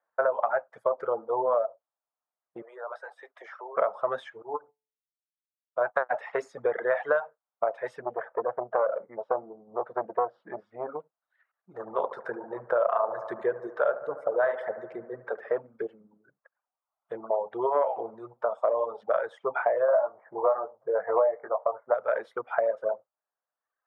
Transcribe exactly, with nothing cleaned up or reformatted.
لو قعدت فترة اللي هو كبيرة مثلًا ست شهور أو خمس شهور، فأنت هتحس بالرحلة وهتحس بالاختلاف. أنت مثلًا من نقطة البداية الزيرو لنقطة اللي أنت عملت بجد تقدم، فده هيخليك إن أنت تحب الموضوع، وإن أنت خلاص بقى أسلوب حياة مش مجرد هواية كده وخلاص، لأ بقى أسلوب حياة فعلًا.